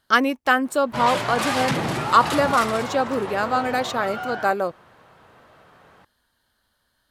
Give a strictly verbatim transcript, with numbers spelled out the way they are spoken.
आनी तांचो भाव अजहर आपल्या वांगडच्या भुरग्यां वांगडा शाळेत वतालो.